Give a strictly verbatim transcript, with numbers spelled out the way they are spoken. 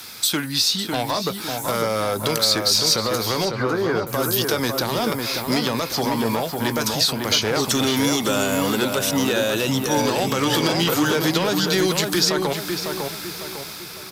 Celui-ci Celui en rab, euh, donc, euh, donc ça va vraiment ça durer, va pas de vitam aeternam, mais il y en a pour un moment, les batteries sont pas chères. Autonomie, bah, on n'a même pas fini la, la lipo. Non, bah, l'autonomie, vous l'avez dans la vidéo du P cinquante.